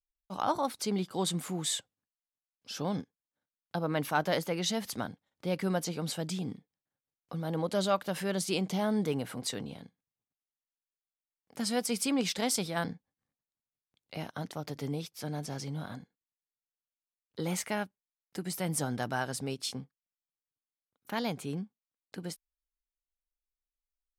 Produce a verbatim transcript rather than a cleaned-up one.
Doch auch auf ziemlich großem Fuß. Schon. Aber mein Vater ist der Geschäftsmann. Der kümmert sich ums Verdienen. Und meine Mutter sorgt dafür, dass die internen Dinge funktionieren. Das hört sich ziemlich stressig an. Er antwortete nicht, sondern sah sie nur an. Leska, du bist ein sonderbares Mädchen. Valentin, du bist